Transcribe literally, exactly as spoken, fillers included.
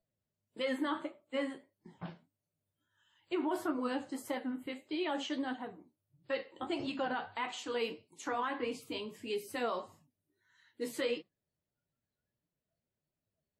There's nothing, there's, it wasn't worth the seven fifty. I should not have, but I think you've got to actually try these things for yourself to see.